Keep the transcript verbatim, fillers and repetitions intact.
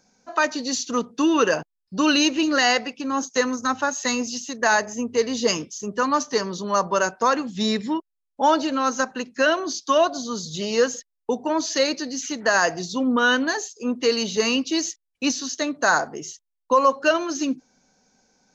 a parte de estrutura do Living Lab que nós temos na Facens de Cidades Inteligentes. Então, nós temos um laboratório vivo, onde nós aplicamos todos os dias o conceito de cidades humanas, inteligentes e sustentáveis. Colocamos em